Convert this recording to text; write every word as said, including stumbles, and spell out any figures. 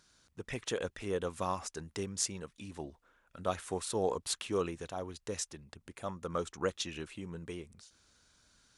The picture appeared a vast and dim scene of evil, and I foresaw obscurely that I was destined to become the most wretched of human beings.